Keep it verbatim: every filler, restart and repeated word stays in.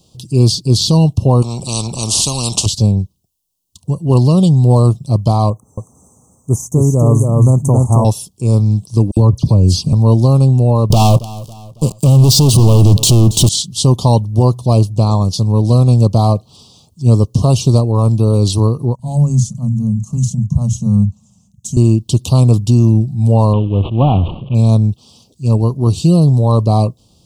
is is so important and, and so interesting. We're learning more about the state of mental health in the workplace, and we're learning more about, and this is related to, to so-called work-life balance, and we're learning about, you know, the pressure that we're under as we're we're always under increasing pressure to to kind of do more with less. And, you know, we're we're hearing more about